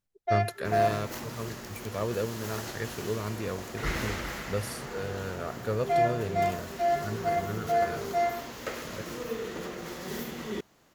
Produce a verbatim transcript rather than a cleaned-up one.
فهمتِك. أنا بصراحة م مش متعوّد أوي إن أنا أعمل حاجات في الأوضة عندي أو كده، بس آآ جرّبت مرّة إنّي أمنع إن أنا آآ